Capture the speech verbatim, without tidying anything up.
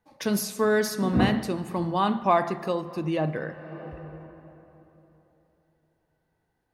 transfers momentum from one particle to the other.